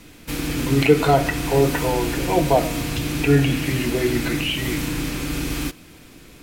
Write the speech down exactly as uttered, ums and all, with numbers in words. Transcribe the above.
We look out the porthole, oh, about thirty feet away you could see